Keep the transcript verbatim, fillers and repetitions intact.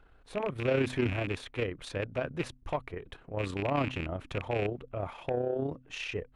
Some of those who had escaped said that this pocket was large enough to hold a whole ship.